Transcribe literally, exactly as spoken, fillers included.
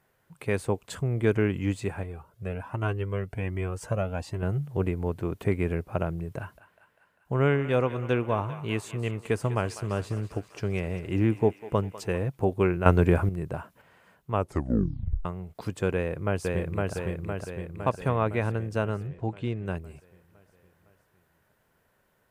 계속 청결을 유지하여 늘 하나님을 뵈며 살아가시는 우리 모두 되기를 바랍니다. 오늘 여러분들과 예수님께서 말씀하신 복 중에 일곱 번째 복을 나누려 합니다. 마태복음 구 절의 말씀입니다. 화평하게 하는 자는 복이 있나니